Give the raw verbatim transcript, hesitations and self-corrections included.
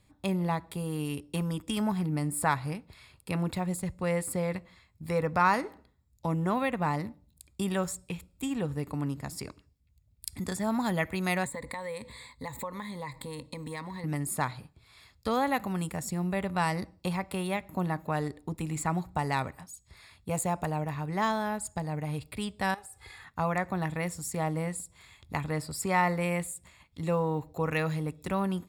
en la que emitimos el mensaje, que muchas veces puede ser verbal o no verbal, y los estilos de comunicación. Entonces vamos a hablar primero acerca de las formas en las que enviamos el mensaje. Toda la comunicación verbal es aquella con la cual utilizamos palabras, ya sea palabras habladas, palabras escritas. Ahora con las redes sociales, las redes sociales, los correos electrónicos,